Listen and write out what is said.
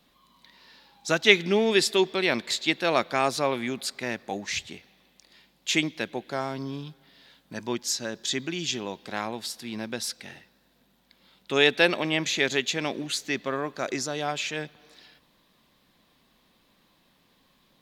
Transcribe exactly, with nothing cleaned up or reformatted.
Za těch dnů vystoupil Jan Křtitel a kázal v judské poušti. Čiňte pokání, neboť se přiblížilo království nebeské. To je ten, o němž je řečeno ústy proroka Izajáše: